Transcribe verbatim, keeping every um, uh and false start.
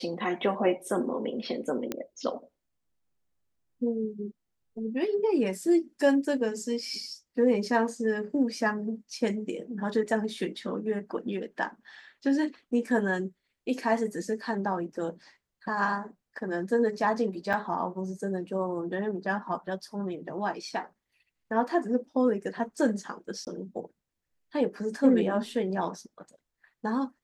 形态就会这么明显这么严重？嗯，我觉得应该也是跟这个是有点像是互相牵连，然后就这样雪球越滚越大。就是你可能一开始只是看到一个他可能真的家境比较好，或是真的就人缘比较好，比较聪明，比较外向，然后他只是 po 了一个他正常的生活，他也不是特别要炫耀什么的，嗯、然后